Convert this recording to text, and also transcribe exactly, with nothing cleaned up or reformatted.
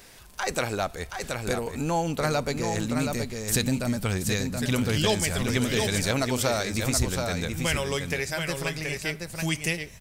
Hay traslape, hay traslape, pero no un traslape que no es el límite setenta metros de, de, de kilómetros de diferencia. Es una cosa difícil de entender. Bueno, lo interesante, Franklin, es que fuiste